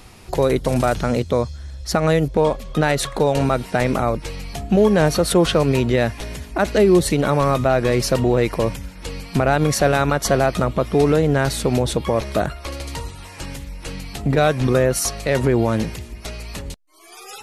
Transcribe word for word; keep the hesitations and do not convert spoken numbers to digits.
ko itong batang ito. Sa ngayon po, nais kong mag time out muna sa social media at ayusin ang mga bagay sa buhay ko. Maraming salamat sa lahat ng patuloy na sumusuporta. God bless everyone.